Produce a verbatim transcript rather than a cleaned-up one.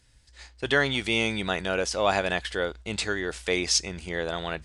So during UVing, you might notice, oh, I have an extra interior face in here that I want to